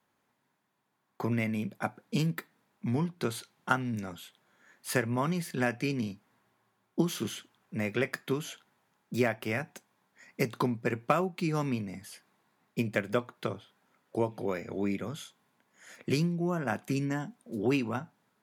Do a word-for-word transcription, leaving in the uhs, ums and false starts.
Cuneni ab inc multos annos sermonis Latini usus neglectus iaceat, et cum perpauci homines interdoctos quoque viros, lingua Latina viva